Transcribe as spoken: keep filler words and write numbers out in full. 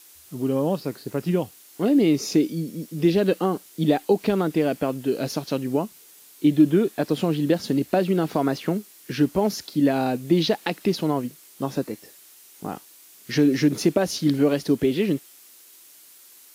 Au bout d'un moment, c'est, c'est fatigant. Ouais, mais c'est il, il, déjà de un, il a aucun intérêt à perdre de, à sortir du bois. Et de deux, attention Gilbert, ce n'est pas une information. Je pense qu'il a déjà acté son envie dans sa tête. Voilà. Je, je ne sais pas s'il veut rester au P S G. Je ne